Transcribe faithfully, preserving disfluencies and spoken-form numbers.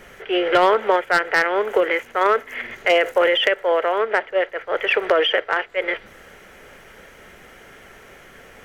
گیلان، مازندران، گلستان بارش باران و تو ارتفاعاتشون بارش برف